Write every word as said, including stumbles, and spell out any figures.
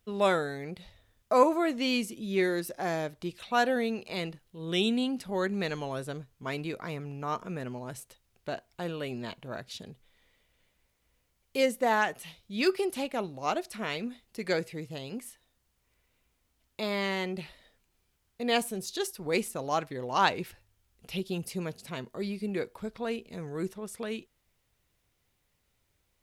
learned over these years of decluttering and leaning toward minimalism, mind you, I am not a minimalist, but I lean that direction, is that you can take a lot of time to go through things and, in essence, just waste a lot of your life taking too much time. Or you can do it quickly and ruthlessly.